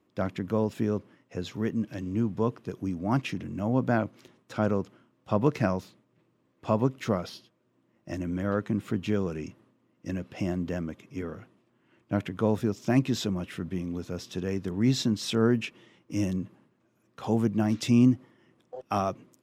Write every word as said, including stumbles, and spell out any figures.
Doctor Goldfield has written a new book that we want you to know about, titled Public Health, Public Trust, and American Fragility in a Pandemic Era. Doctor Goldfield, thank you so much for being with us today. The recent surge in COVID nineteen uh,